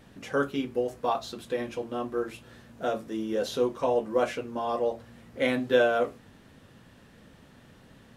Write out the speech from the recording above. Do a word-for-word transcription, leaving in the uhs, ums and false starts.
Turkey both bought substantial numbers of the uh, so-called Russian model, and uh,